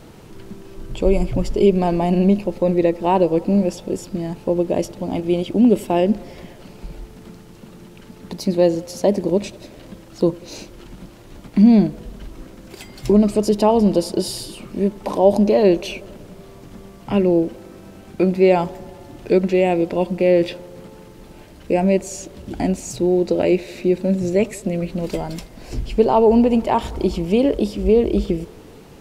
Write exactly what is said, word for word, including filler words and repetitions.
Entschuldigung, ich musste eben mal mein Mikrofon wieder gerade rücken. Das ist mir vor Begeisterung ein wenig umgefallen. Beziehungsweise zur Seite gerutscht. So. Hm. hundertvierzigtausend, das ist... Wir brauchen Geld. Hallo. Irgendwer. Irgendwer, wir brauchen Geld. Wir haben jetzt eins, zwei, drei, vier, fünf, sechs nehme ich nur dran. Ich will aber unbedingt acht. Ich will, ich will, ich will.